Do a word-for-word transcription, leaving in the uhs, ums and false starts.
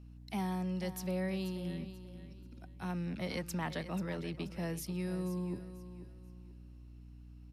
And it's very, um, it's magical, really, because you